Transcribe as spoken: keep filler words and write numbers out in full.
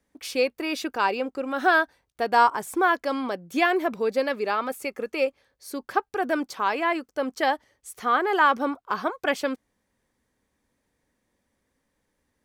क्षेत्रेषु कार्यं कुर्मः तदा अस्माकं मध्याह्नभोजनविरामस्य कृते सुखप्रदं छायायुक्तं च स्थानलाभम् अहं प्रशंसामि।